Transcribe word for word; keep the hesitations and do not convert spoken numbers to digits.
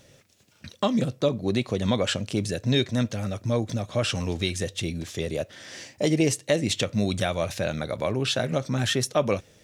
Amiatt aggódik, hogy a magasan képzett nők nem találnak maguknak hasonló végzettségű férjet. Egyrészt ez is csak módjával felel meg a valóságnak, másrészt abból a